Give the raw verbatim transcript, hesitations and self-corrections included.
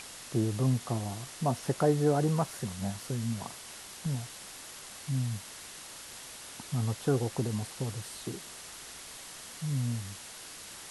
っていう文化は、まあ世界中ありますよね、そういうのは。ね、うん。あの中国でもそうですし、